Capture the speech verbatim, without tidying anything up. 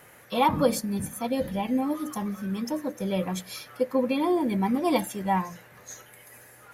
Era pues necesario crear nuevos establecimientos hoteleros que cubrieran la demanda de la ciudad.